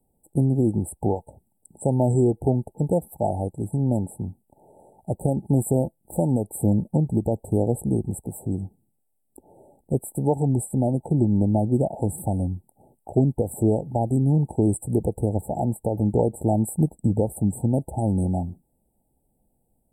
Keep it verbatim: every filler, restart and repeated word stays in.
in Regensburg. Sommerhöhepunkt unter freiheitlichen Menschen. Erkenntnisse, Vernetzung und libertäres Lebensgefühl. Letzte Woche musste meine Kolumne mal wieder ausfallen. Grund dafür war die nun größte libertäre Veranstaltung Deutschlands mit über fünfhundert Teilnehmern.